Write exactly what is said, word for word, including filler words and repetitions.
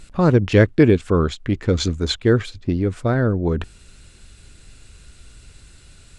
Pod objected at first because of the scarcity of firewood.